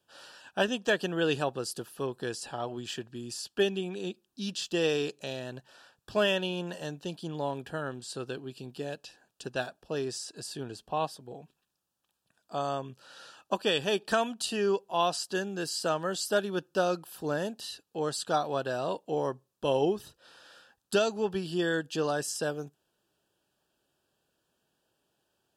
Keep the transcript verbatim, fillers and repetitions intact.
I think that can really help us to focus how we should be spending each day and planning and thinking long term so that we can get to that place as soon as possible. Um, okay, hey, come to Austin this summer, study with Doug Flint or Scott Waddell or both. Doug will be here July seventh